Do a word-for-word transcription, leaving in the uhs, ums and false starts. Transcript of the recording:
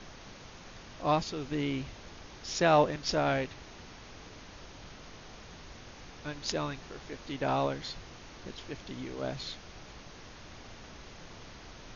also the sell inside. I'm selling for fifty dollars. That's fifty U S.